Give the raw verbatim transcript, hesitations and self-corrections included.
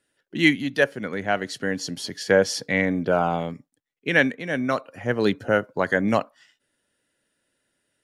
You you definitely have experienced some success, and um, in a in a not heavily per like a not